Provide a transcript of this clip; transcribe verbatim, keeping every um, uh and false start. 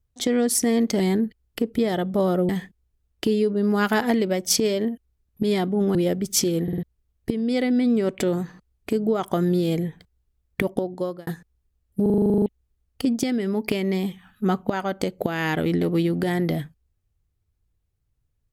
Cultural center ki pyera aboro kiyubo i mwaka alip acel mia abongwe wiye abicel pi mite me nyuto ki gwoko myel, tuko goga ki jami mukene ma kwako tekwaro i lobo Uganda.